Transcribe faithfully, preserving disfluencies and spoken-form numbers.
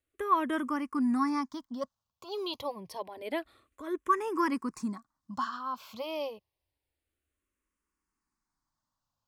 त अर्डर गरेको नयाँ केक यति मिठो हुन्छ भनेर कल्पनै गरेको थिइनँ। बाफरे!